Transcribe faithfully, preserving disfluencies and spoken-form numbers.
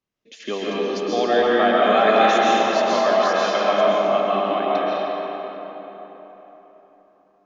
It field was bordered by black stars that shone on the white.